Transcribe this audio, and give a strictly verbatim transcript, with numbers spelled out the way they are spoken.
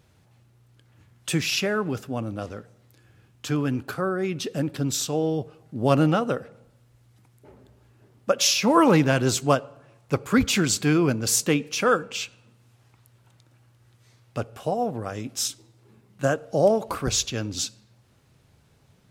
to share with one another, to encourage and console one another. But surely that is what the preachers do in the state church. But Paul writes that all Christians